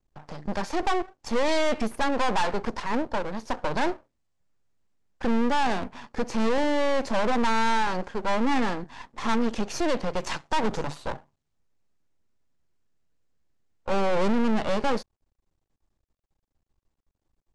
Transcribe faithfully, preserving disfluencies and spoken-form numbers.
그러니까 세 번, 제일 비싼 거 말고 그 다음 거를 했었거든? 근데 그 제일 저렴한 그거는 방이 객실이 되게 작다고 들었어. 어, 왜냐면 애가 있어.